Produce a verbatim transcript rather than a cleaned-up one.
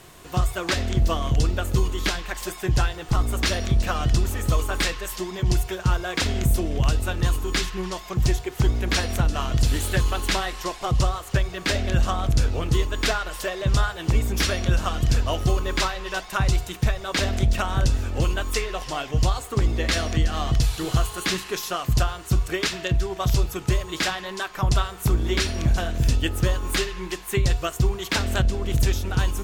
Was da ready war und dass du dich einkackst, ist in deinem Parts das Prädikat. Du siehst aus, als hättest du ne Muskelallergie, so als ernährst du dich nur noch von frisch gepflücktem Fettsalat. Ich step ans Mic, drop paar Bars, bang den Bengel hart und dir wird klar, dass L M A einen Riesenschwengel hat. Auch ohne Beine, da teile ich dich Penner vertikal. Und erzähl doch mal, wo warst du in der R B A? Du hast es nicht geschafft, da anzutreten, denn du warst schon zu dämlich, einen Account anzulegen. Jetzt werden Silben gezählt, was du nicht kannst, da du dich zwischen eins und